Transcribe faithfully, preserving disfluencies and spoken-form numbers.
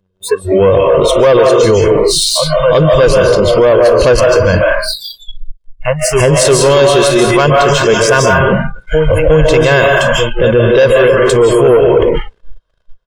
woe as well as joys, unpleasant as well as pleasant events. Hence arises the advantage of examining, of pointing out, and endeavouring to avoid.